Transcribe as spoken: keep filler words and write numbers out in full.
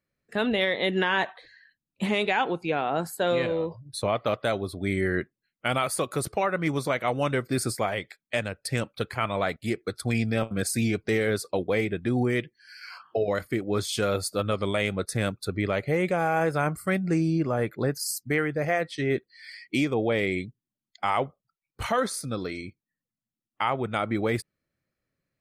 come there and not hang out with y'all. So, yeah. So I thought that was weird. And I so because part of me was like, I wonder if this is like an attempt to kind of like get between them and see if there's a way to do it, or if it was just another lame attempt to be like, hey guys, I'm friendly, like let's bury the hatchet. Either way, I personally, I would not be wasting